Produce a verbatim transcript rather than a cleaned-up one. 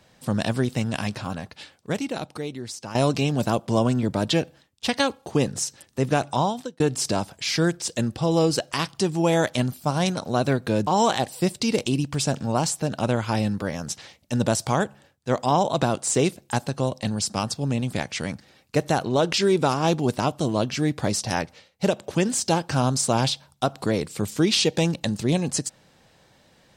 From everything iconic, ready to upgrade your style game without blowing your budget? Check out Quince. They've got all the good stuff, shirts and polos, activewear, and fine leather goods, all at fifty to eighty percent less than other high-end brands. And the best part? They're all about safe, ethical, and responsible manufacturing. Get that luxury vibe without the luxury price tag. Hit up quince.com slash upgrade for free shipping and three sixty